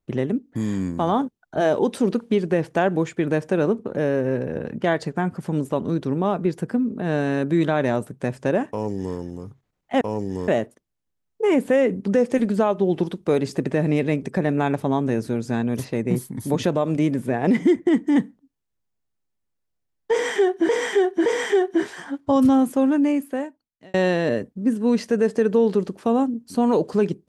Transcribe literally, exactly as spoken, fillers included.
bilelim Hmm. falan. E, oturduk bir defter, boş bir defter alıp e, gerçekten kafamızdan uydurma bir takım e, büyüler yazdık deftere. Allah Allah. Evet. Allah. Evet. Neyse bu defteri güzel doldurduk böyle işte bir de hani renkli kalemlerle falan da yazıyoruz yani öyle şey değil. Boş adam değiliz yani. Ondan sonra neyse e, biz bu işte defteri doldurduk falan sonra okula gittik.